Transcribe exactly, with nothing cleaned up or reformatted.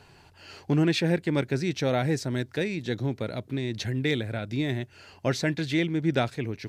उन्होंने शहर के मरकजी चौराहे समेत कई जगहों पर अपने झंडे लहरा दिए हैं और सेंट्रल जेल में भी दाखिल हो चुके